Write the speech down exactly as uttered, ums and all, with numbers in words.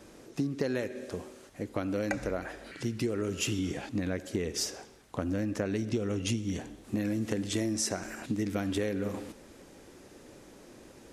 L'intelletto è quando entra l'ideologia nella Chiesa, quando entra l'ideologia nell'intelligenza del Vangelo.